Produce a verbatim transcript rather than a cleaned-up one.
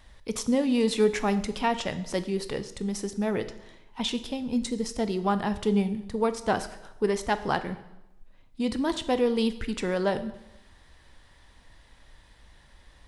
"It's no use your trying to catch him," said Eustace to Missus Merrit, as she came into the study one afternoon towards dusk with a step-ladder. "You'd much better leave Peter alone."